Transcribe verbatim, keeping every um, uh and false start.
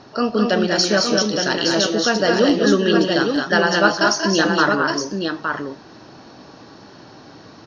Con contaminació acústica i les cuques de llum lumínica de les vaques ni en parlo.